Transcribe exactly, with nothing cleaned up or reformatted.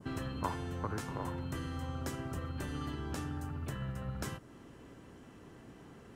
あ、あれか。